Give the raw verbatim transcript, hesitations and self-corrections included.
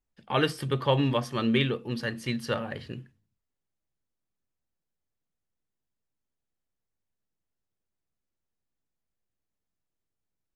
alles zu bekommen, was man will, um sein Ziel zu erreichen.